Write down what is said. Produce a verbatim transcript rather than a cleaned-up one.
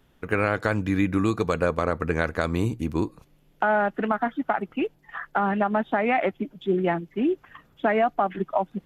Perkenalkan diri dulu kepada para pendengar kami, Ibu. Uh, terima kasih Pak Riki. Uh, nama saya Eti Julianti. Saya Public Officer